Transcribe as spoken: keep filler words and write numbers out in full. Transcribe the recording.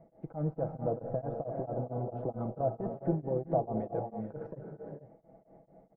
komissiyasında da səhər saatlarından başlanan proses gün boyu davam edir.